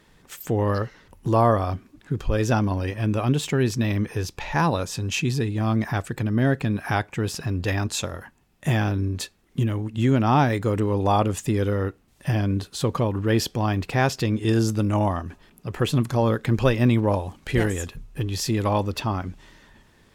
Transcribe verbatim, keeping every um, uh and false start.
for Lara, who plays Emily, and the understudy's name is Palace, and she's a young African-American actress and dancer. And, you know, you and I go to a lot of theater, and so-called race-blind casting is the norm. A person of color can play any role, period. Yes. And you see it all the time.